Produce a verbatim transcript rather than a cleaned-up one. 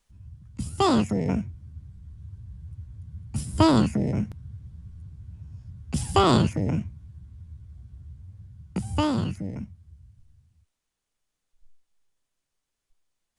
Ferme. Ferme. Ferme. Ferme.